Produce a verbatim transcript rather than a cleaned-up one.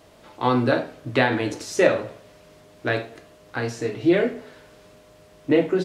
on the damaged cell. Like I said here, necrosis